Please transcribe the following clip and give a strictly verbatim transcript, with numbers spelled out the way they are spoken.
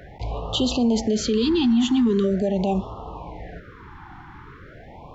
Численность населения Нижнего Новгорода.